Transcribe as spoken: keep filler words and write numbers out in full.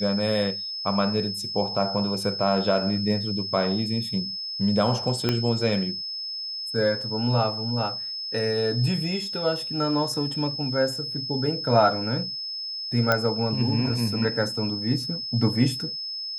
né? A maneira de se portar quando você está já ali dentro do país, enfim. Me dá uns conselhos bons aí, amigo. Certo, vamos lá, vamos lá. É, de vista, eu acho que na nossa última conversa ficou bem claro, né? Tem mais alguma Uhum, dúvida sobre a uhum. questão do vício, do visto?